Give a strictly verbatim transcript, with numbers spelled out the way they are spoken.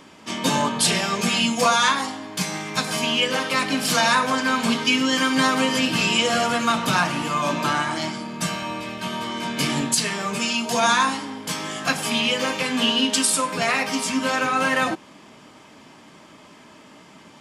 Oh, tell me why I feel like I can fly when I'm with you and I'm not really here in my body or mind. And tell me why I feel like I need you so bad, 'cause you got all that I